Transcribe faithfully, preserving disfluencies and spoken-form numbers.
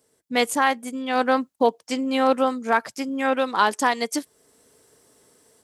Metal dinliyorum, pop dinliyorum, rock dinliyorum, alternatif